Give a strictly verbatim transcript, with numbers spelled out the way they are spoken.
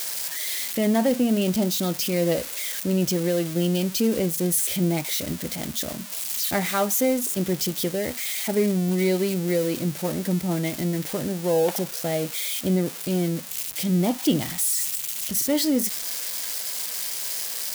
Then another thing in the intentional tier that we need to really lean into is this connection potential. Our houses in particular have a really, really important component, an important role to play in the in connecting us, especially as